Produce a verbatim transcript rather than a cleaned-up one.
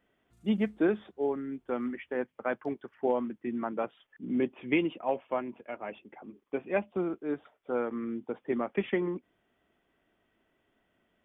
Die gibt es und ähm, ich stelle jetzt drei Punkte vor, mit denen man das mit wenig Aufwand erreichen kann. Das erste ist ähm, das Thema Phishing.